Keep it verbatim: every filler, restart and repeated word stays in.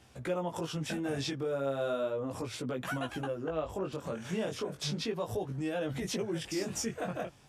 قال ما نخرجش نمشي نجيب ما نخرجش باك ما كاين لا خرج اخويا الدنيا شوف تشنتي في اخوك الدنيا ما كاين حتى مشكل